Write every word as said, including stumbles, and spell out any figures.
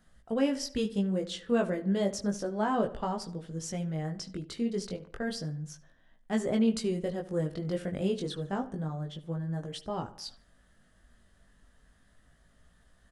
a way of speaking which whoever admits must allow it possible for the same man to be two distinct persons, as any two that have lived in different ages without the knowledge of one another's thoughts.